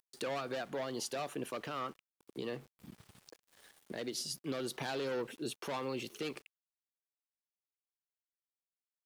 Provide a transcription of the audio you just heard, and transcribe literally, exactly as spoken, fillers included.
dive out buying your stuff, and if I can't, you know, maybe it's not as paleo or as primal as you think.